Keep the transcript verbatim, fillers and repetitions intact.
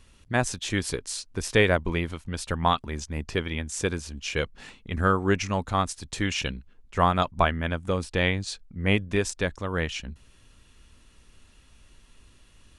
Massachusetts, the state, I believe, of Mister Motley's nativity and citizenship, in her original constitution, drawn up by men of those days, made this declaration: